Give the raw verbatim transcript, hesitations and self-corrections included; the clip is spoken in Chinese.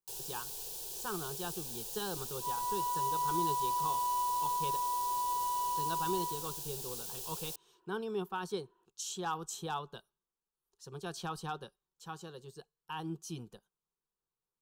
家，上档加速比也这么多家，所以整个盘面的结构 OK 的，整个盘面的结构是偏多的，很 OK。然后你有没有发现，悄悄的，什么叫悄悄的？悄悄的就是安静的，